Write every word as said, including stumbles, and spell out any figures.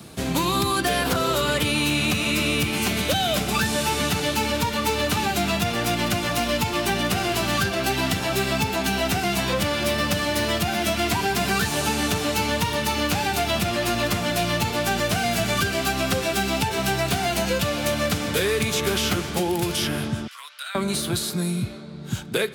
Де річка шепоче про давність весни, де